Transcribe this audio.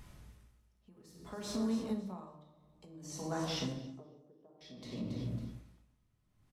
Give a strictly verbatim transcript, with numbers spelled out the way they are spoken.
He was personally involved in the selection of the production team.